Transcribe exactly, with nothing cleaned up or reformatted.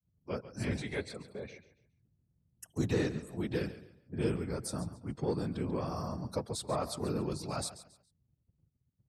But did you get some fish? We did. We did. We did. We got some. We pulled into um, a couple spots where there was less